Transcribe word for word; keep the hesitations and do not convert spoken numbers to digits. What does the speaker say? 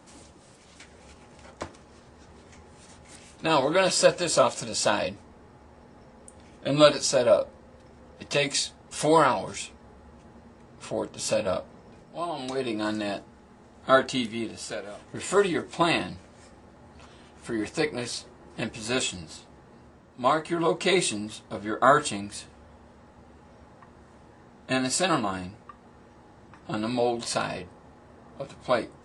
Now we're going to set this off to the side and let it set up. It takes four hours for it to set up. While I'm waiting on that R T V to set up, refer to your plan for your thickness and positions. Mark your locations of your archings and the center line on the mold side of the plate.